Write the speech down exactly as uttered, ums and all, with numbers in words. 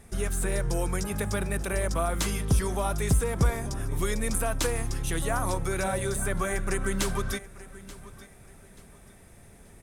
Є все, бо мені тепер не треба відчувати себе винним за те, що я обираю себе і припиню бути